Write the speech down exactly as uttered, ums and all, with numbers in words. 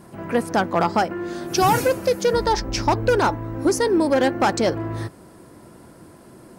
গ্রেফতার করা হয়। চরবৃত্তির জন্য তার ছদ্মনাম হোসেন মুবারক পাটেল।